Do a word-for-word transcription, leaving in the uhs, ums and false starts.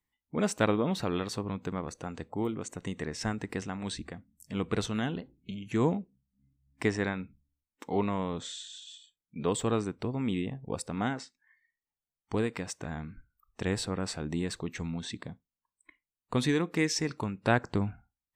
Buenas tardes, vamos a hablar sobre un tema bastante cool, bastante interesante, que es la música. En lo personal, yo, que serán unos dos horas de todo mi día, o hasta más, puede que hasta tres horas al día escucho música. Considero que es el contacto